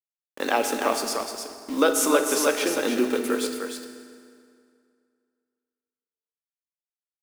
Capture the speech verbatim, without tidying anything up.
and add some processing. Let's select the section and loop it first.